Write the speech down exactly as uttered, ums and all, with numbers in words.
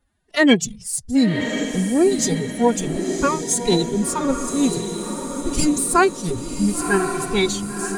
Energy, spleen, and raging fortune soundscape and solemnity became cycling in its manifestations.